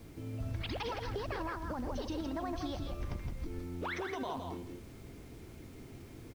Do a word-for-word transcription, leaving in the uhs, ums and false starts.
哎呀，别打了，我能解决你们的问题。真的吗？